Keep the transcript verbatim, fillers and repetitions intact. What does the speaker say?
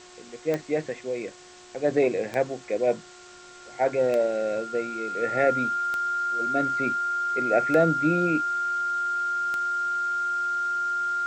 اللي فيها سياسة شوية، حاجة زي الإرهاب والكباب، وحاجة زي الإرهابي والمنسي. الأفلام دي